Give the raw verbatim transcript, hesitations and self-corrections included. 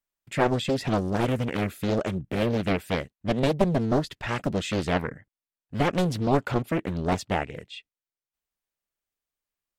Travel shoes had a lighter-than-air feel and barely their fit that made them the most packable shoes ever. That means more comfort and less baggage.